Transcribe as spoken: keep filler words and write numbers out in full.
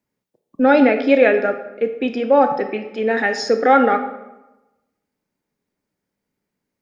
Naine kirjeldab, et pidi vaatepilti nähes sõbranna